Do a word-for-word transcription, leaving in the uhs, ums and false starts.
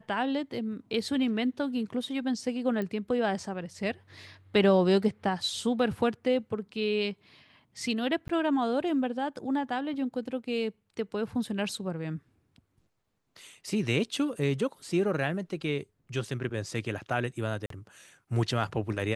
tablet em, es un invento que incluso yo pensé que con el tiempo iba a desaparecer, pero veo que está súper fuerte porque si no eres programador, en verdad, una tablet yo encuentro que te puede funcionar súper bien. Sí, de hecho, eh, yo considero realmente que yo siempre pensé que las tablets iban a tener mucha más popularidad